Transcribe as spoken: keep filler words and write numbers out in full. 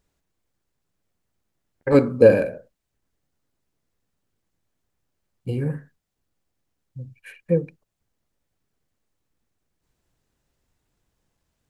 تاخد. ايوه.